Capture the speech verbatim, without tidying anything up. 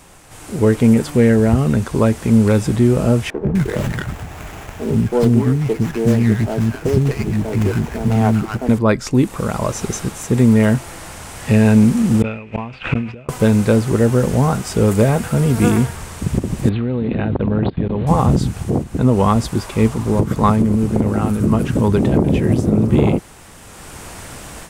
working its way around and collecting residue of sugar. Kind of like sleep paralysis. It's sitting there and the wasp comes up and does whatever it wants. So that honeybee is really at the mercy of the wasp, and the wasp is capable of flying and moving around in much colder temperatures than the bee.